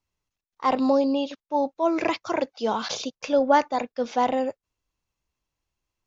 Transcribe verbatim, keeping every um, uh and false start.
er mwyn i'r bobl recordio allu clywed ar gyfer